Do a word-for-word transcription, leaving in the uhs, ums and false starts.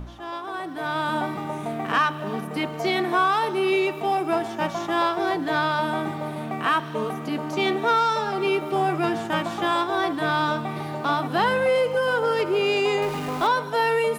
Apples dipped in honey for Rosh Hashanah. Apples dipped in honey for Rosh Hashanah. A very good year, a very